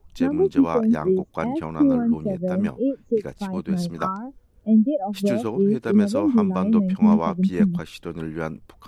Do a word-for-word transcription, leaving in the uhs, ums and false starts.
국제 문제와 양국 간 현안을 논의했다며 이같이 보도했습니다. 실질적으로 회담에서 한반도 평화와 비핵화 실현을 위한 북한